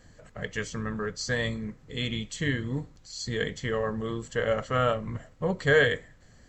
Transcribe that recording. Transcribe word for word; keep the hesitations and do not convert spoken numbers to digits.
I just remember it saying eighty-two. C I T R moved to F M. Okay.